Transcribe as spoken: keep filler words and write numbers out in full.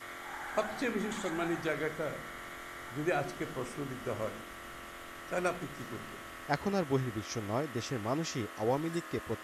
সবচেয়ে বেশি সম্মানের জায়গাটা যদি আজকে প্রশ্ন দিতে হয় তাহলে আপনি কি করবেন? এখন আর বহির্বিশ্ব নয়, দেশের মানুষই আওয়ামী লীগকে